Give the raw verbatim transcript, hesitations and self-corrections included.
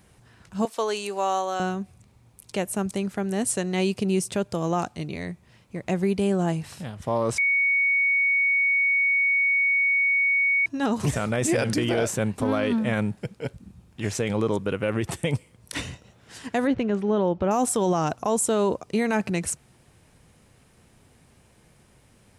hopefully you all uh, get something from this, and now you can use Choto a lot in your, your everyday life. Yeah, follow us. No. You sound nice yeah, and ambiguous and polite, mm. and you're saying a little bit of everything. Everything is little, but also a lot. Also, you're not going to explain